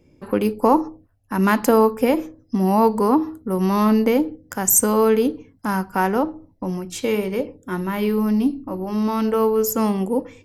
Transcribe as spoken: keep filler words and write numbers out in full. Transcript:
kuliko amatooke, muwogo, lumonde, kasooli, akalo, omuceere, amayuuni, obummonde obuzungu,